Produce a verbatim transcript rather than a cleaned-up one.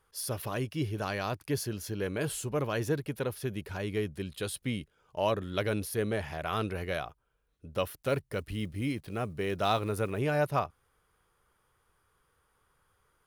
صفائی کی ہدایات کے سلسلے میں سپروائزر کی طرف سے دکھائی گئی دلچسپی اور لگن سے میں حیران رہ گیا۔ دفتر کبھی بھی اتنا بے داغ نظر نہیں آیا تھا!